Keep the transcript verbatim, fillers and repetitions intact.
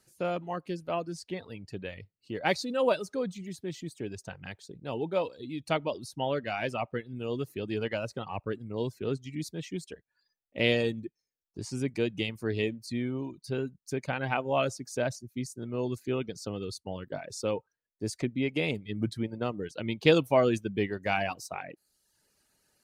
uh, Marquez Valdes-Scantling today here. Actually, you know what? Let's go with Juju Smith-Schuster this time, actually. No, we'll go. You talk about smaller guys operating in the middle of the field. The other guy that's going to operate in the middle of the field is Juju Smith-Schuster. And this is a good game for him to to to kind of have a lot of success and feast in the middle of the field against some of those smaller guys. So this could be a game in between the numbers. I mean, Caleb Farley's the bigger guy outside.